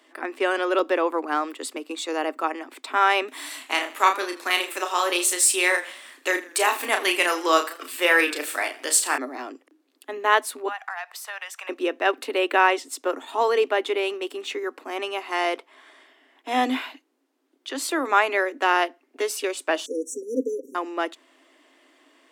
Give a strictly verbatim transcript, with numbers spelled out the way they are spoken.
I'm feeling a little bit overwhelmed, just making sure that I've got enough time and properly planning for the holidays this year. They're definitely going to look very different this time around. And that's what our episode is going to be about today, guys. It's about holiday budgeting, making sure you're planning ahead. And just a reminder that this year especially, it's not about how much